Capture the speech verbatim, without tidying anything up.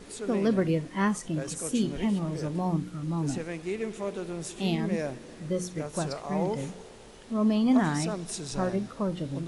took the liberty of asking to see Penrose alone for a moment, and, this request granted, Romaine and I parted cordially.